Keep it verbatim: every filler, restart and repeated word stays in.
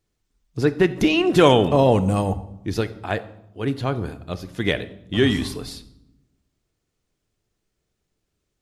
I was like, the Dean Dome. Oh, no. He's like, I. What are you talking about? I was like, forget it. You're useless.